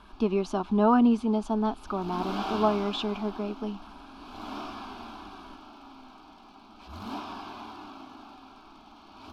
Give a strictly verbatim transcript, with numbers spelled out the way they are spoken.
Give yourself no uneasiness on that score, madam, the lawyer assured her gravely.